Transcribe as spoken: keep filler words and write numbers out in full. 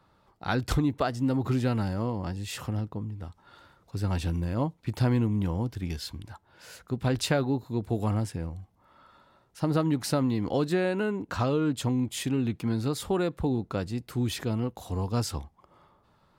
알톤이 빠진다 뭐 그러잖아요. 아주 시원할 겁니다. 고생하셨네요. 비타민 음료 드리겠습니다. 그거 발치하고 그거 보관하세요. 삼삼육삼 님, 어제는 가을 정취를 느끼면서 소래포구까지 두 시간을 걸어가서